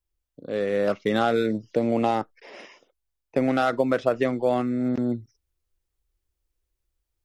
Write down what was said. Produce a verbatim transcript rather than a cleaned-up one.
Eh, al final tengo una tengo una conversación con